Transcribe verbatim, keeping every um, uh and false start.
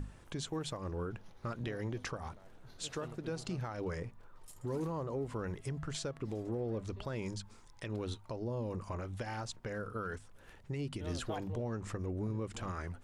His horse onward, not daring to trot, struck the dusty highway, rode on over an imperceptible roll of the plains, and was alone on a vast bare earth, naked as when born from the womb of time.